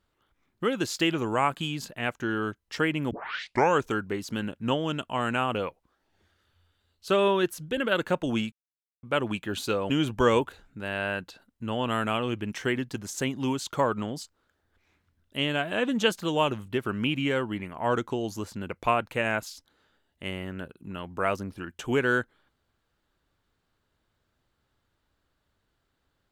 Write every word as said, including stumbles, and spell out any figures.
Really the state of the Rockies after trading a star third baseman, Nolan Arenado. So it's been about a couple weeks, about a week or so. News broke that Nolan Arenado had been traded to the Saint Louis Cardinals. And I've ingested a lot of different media, reading articles, listening to podcasts, and, you know, browsing through Twitter.